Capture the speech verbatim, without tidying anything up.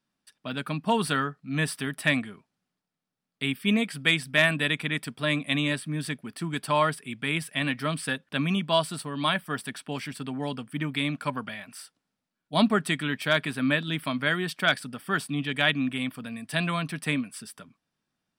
by the composer Mister Tengu. A Phoenix-based band dedicated to playing N E S music with two guitars, a bass, and a drum set, the Mini Bosses were my first exposure to the world of video game cover bands. One particular track is a medley from various tracks of the first Ninja Gaiden game for the Nintendo Entertainment System.